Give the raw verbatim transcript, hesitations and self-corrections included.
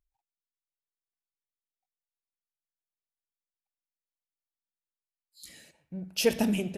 Mhmm, certamente